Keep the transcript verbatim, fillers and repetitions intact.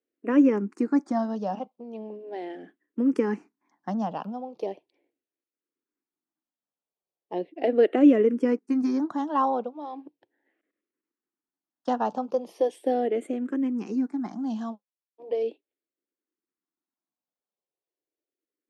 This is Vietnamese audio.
Đó giờ chưa có chơi bao giờ hết, nhưng mà muốn chơi. Ở nhà rảnh có muốn chơi. Ừ, em vừa đó giờ Linh chơi Linh chơi chứng khoán lâu rồi đúng không? Cho vài thông tin sơ sơ để xem có nên nhảy vô cái mảng này không? Không đi.